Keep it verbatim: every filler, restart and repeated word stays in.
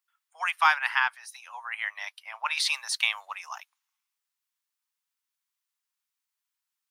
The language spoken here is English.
forty-five and a half is the over here, Nick. And what do you see in this game, and what do you like?